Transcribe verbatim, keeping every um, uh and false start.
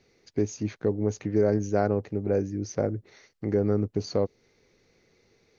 específica, algumas que viralizaram aqui no Brasil, sabe? Enganando o pessoal.